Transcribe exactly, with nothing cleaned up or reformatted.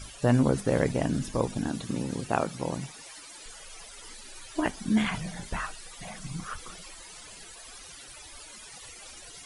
Then was there again spoken unto me without voice. What matter about their mockery?